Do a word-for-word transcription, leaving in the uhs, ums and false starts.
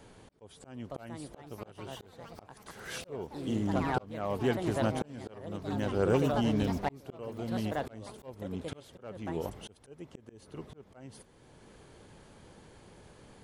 Powstaniu państwa towarzyszy akt chrztu i to miało wielkie znaczenie zarówno w wymiarze religijnym, kulturowym i państwowym i to sprawiło, że wtedy, kiedy struktur państw